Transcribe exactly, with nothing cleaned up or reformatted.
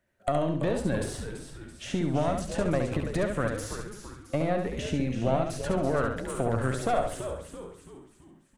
own business. She wants to make a difference, and she wants to work for herself.